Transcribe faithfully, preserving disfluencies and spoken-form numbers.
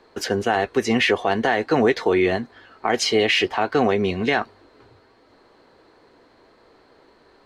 存在不仅使环带更为椭圆，而且使它更为明亮。